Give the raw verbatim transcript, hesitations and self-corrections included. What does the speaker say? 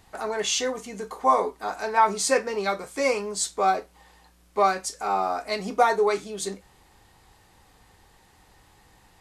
I'm going to share with you the quote. Uh, now, he said many other things, but, but uh, and he, by the way, he was an